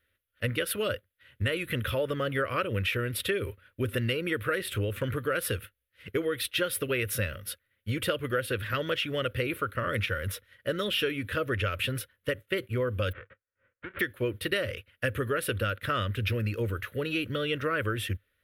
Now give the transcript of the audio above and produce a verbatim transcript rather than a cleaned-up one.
And guess what? Now you can call them on your auto insurance too, with the Name Your Price tool from Progressive. It works just the way it sounds. You tell Progressive how much you want to pay for car insurance, and they'll show you coverage options that fit your budget. Get your quote today at progressive dot com to join the over twenty-eight million drivers who